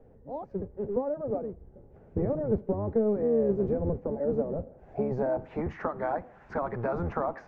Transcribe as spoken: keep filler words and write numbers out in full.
Awesome. We brought everybody. The owner of this Bronco is a gentleman from Arizona. He's a huge truck guy. He's got like a dozen trucks.